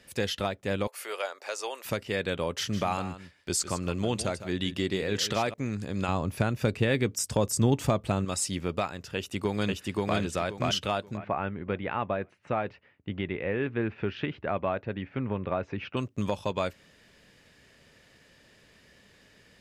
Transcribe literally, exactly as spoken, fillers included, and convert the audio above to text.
Der Streik der Lokführer im Personenverkehr der Deutschen Bahn. Bis kommenden Montag will die G D L streiken. Im Nah- und Fernverkehr gibt es trotz Notfahrplan massive Beeinträchtigungen. Beide Seiten streiten vor allem über die Arbeitszeit. Die G D L will für Schichtarbeiter die fünfunddreißig Stunden Woche bei